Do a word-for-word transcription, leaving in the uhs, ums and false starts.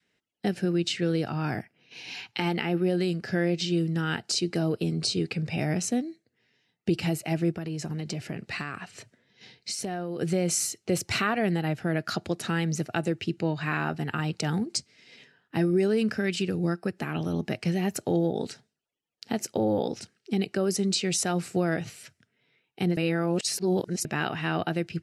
of who we truly are. And I really encourage you not to go into comparison because everybody's on a different path. So this, this pattern that I've heard a couple times of other people have and I don't, I really encourage you to work with that a little bit because that's old. That's old. And it goes into your self-worth. And they're slow about how other people